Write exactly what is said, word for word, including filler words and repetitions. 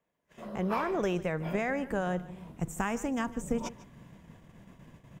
And normally they're very good at sizing up a situation.